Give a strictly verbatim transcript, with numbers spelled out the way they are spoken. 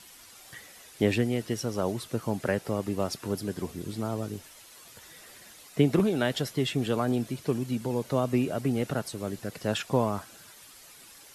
Neženiete sa za úspechom preto, aby vás povedzme druhí uznávali? Tým druhým najčastejším želaním týchto ľudí bolo to, aby, aby nepracovali tak ťažko a